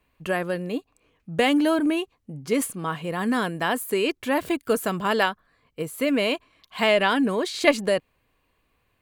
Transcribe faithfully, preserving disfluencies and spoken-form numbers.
driver نے بنگلور میں جس ماہرانہ انداز سے ٹریفک کو سنبھالا اس سے میں حیران و ششدر